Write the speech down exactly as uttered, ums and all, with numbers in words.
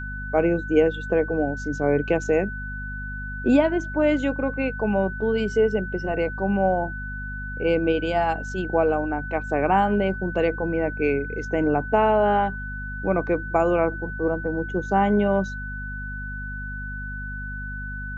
varios días yo estaría como sin saber qué hacer. Y ya después yo creo que como tú dices, empezaría como, eh, me iría, sí, igual a una casa grande, juntaría comida que está enlatada, bueno, que va a durar por, durante muchos años.